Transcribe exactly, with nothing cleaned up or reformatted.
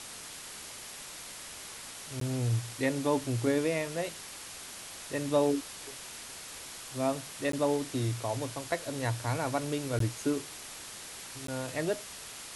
Ừm, Đen Vâu cùng quê với em đấy. Đen Vâu, vâng, Đen Vâu thì có một phong cách âm nhạc khá là văn minh và lịch sự. Ờ, em rất